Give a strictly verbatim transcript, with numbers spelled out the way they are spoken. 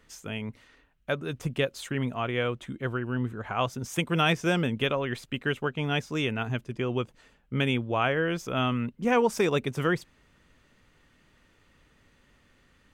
thing to get streaming audio to every room of your house and synchronize them and get all your speakers working nicely and not have to deal with many wires. Um, yeah, I will say, like, it's a very